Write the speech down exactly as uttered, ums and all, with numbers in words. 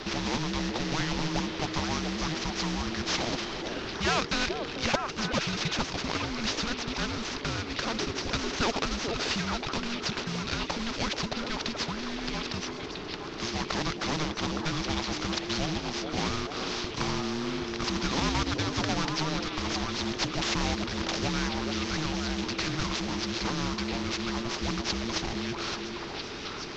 Ja, äh, ja, super viele Features auf meiner Meinung. Nicht zuletzt mit Dennis, äh, wie kam es dazu? Also es ist ja auch alles so viel mit Audio zu tun. Äh, kommen ja euch zum Glück auch die zwei, wie läuft das? Das war gerade, gerade, gerade am Ende war das was ganz Besonderes, weil, ähm, also mit den anderen Leuten, die jetzt auch mal so mit, also mit so Superflow und Elektronik und diese Dinge und so, die kennen wir ja schon wahnsinnig lange, die waren ja schon länger befreundet, so, das war irgendwie